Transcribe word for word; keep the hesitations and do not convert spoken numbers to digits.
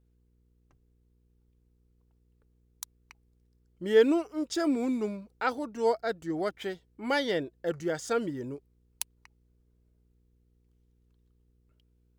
Mienu nkyɛmu num ahodoɔ aduɔwɔtwe ma yɛn aduasa mmienu.